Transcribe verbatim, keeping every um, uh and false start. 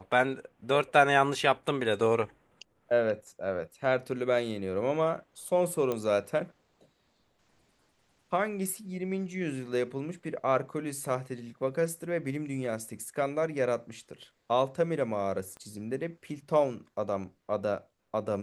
Ben dört tane yanlış yaptım bile, doğru. Evet, evet. Her türlü ben yeniyorum ama son sorun zaten. Hangisi yirminci yüzyılda yapılmış bir alkolü sahtecilik vakasıdır ve bilim dünyasındaki skandal yaratmıştır? Altamira mağarası çizimleri, Piltdown adam ada adam